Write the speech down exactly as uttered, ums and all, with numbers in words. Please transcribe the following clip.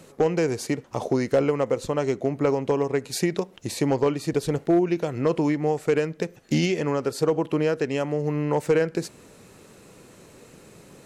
corresponde, es decir, adjudicarle a una persona que cumpla con todos los requisitos. Hicimos dos licitaciones públicas, no tuvimos oferentes y en una tercera oportunidad teníamos un oferente.